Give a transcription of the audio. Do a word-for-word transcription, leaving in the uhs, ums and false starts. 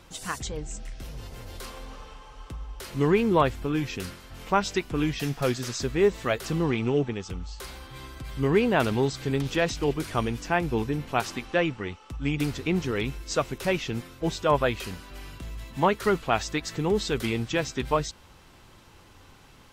Patches. Marine life pollution. Plastic pollution poses a severe threat to marine organisms. Marine animals can ingest or become entangled in plastic debris, leading to injury, suffocation, or starvation. Microplastics can also be ingested by